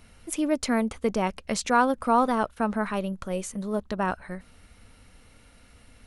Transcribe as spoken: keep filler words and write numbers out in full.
As he returned to the deck, Estrella crawled out from her hiding place and looked about her.